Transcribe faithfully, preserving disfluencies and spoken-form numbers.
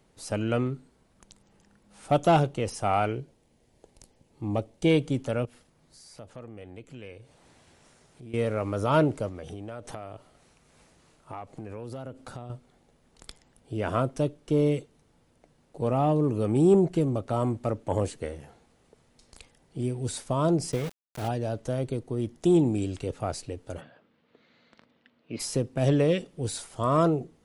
वसल्लम फतह के साल मक्के की तरफ सफ़र में निकले। ये रमज़ान का महीना था। आपने रोज़ा रखा, यहाँ तक कि कुराउल गमीम के मकाम पर पहुँच गए। ये उस्फान से कहा जाता है कि कोई तीन मील के फासले पर है। इससे पहले उस्फान